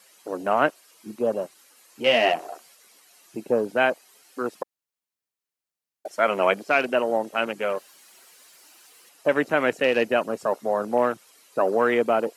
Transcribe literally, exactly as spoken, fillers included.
or not, you gotta, yeah, because that response, I don't know, I decided that a long time ago. Every time I say it, I doubt myself more and more. Don't worry about it.